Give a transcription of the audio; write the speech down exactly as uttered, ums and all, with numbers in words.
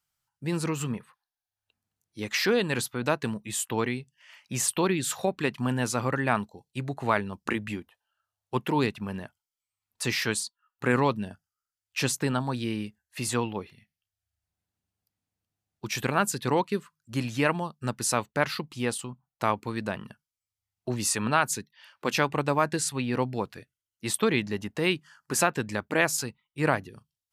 Він зрозумів. Якщо я не розповідатиму історії, історії схоплять мене за горлянку і буквально приб'ють, отруять мене. Це щось природне, частина моєї фізіології. У чотирнадцять років Гільєрмо написав першу п'єсу та оповідання. У вісімнадцять почав продавати свої роботи, історії для дітей, писати для преси і радіо.